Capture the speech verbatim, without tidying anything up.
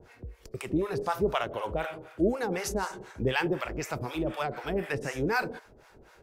que tiene un espacio para colocar una mesa delante para que esta familia pueda comer, desayunar.